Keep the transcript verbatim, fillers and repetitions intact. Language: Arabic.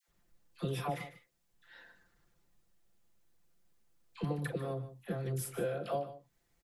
الحر. ممكن اه يعني في اه